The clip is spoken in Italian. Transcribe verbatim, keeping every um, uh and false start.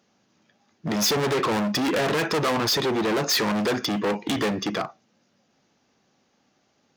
L'insieme dei conti è retto da una serie di relazioni del tipo identità.